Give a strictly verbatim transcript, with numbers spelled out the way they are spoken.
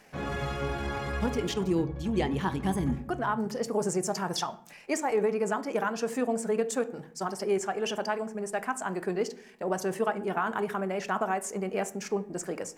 Heute im Studio Julia Nihari Kazen. Guten Abend, ich begrüße Sie zur Tagesschau. Israel will die gesamte iranische Führungsriege töten. So hat es der israelische Verteidigungsminister Katz angekündigt. Der oberste Führer im Iran, Ali Khamenei, starb bereits in den ersten Stunden des Krieges.